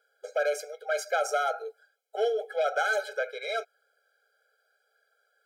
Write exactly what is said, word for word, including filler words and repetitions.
parece muito mais casado com o que o Haddad está querendo.